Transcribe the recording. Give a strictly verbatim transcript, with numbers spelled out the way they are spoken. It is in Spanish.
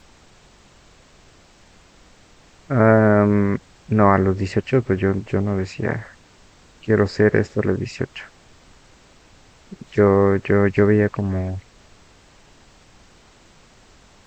Am, no, a los dieciocho pues yo, yo no decía, quiero ser esto a los dieciocho. Yo, yo, yo veía como,